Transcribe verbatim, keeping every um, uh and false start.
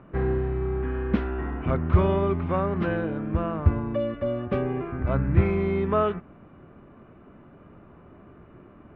הכל כבר נאמר, אני מרגיש